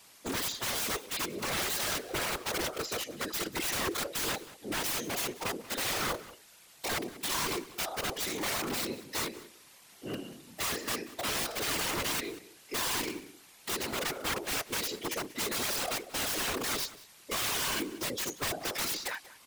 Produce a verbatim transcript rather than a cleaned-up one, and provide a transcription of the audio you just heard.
la prestazione del servizio educativo massimo sul complesso, con che approssimativamente desde quattro anni e si tenemos rapporto a institución tiene las afectaciones en su planta física.